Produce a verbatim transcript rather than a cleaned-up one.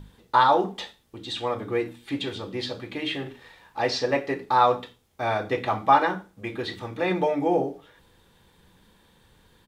out, which is one of the great features of this application. I selected out uh, the campana, because if I'm playing bongo,